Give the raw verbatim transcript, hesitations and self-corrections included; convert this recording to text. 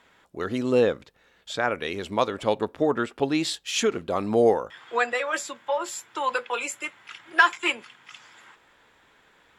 where he lived. Saturday, his mother told reporters police should have done more. When they were supposed to, the police did nothing.